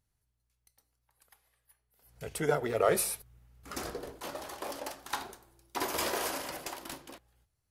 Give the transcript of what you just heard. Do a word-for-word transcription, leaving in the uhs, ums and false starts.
Now to that we add ice.